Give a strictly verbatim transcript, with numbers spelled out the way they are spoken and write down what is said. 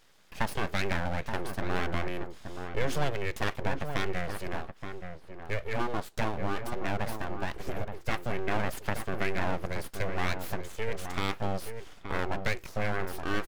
Trust me, Vanguard when it comes to mod. I mean, usually when you talk about defenders, you know, you, you almost don't want to notice them, but you've definitely noticed Christopher Vanguard over those two mods. Some huge tackles, um, a big clearance off